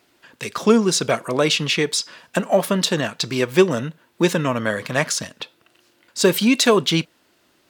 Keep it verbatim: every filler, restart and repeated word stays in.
They're clueless about relationships and often turn out to be a villain with a non-American accent. So if you tell G